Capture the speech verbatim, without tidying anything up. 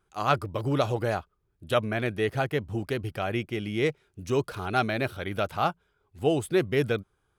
آگ بگولا ہو گیا جب میں نے دیکھا کہ بھوکے بھکاری کے لیے جو کھانا میں نے خریدا تھا وہ اس نے بے دردی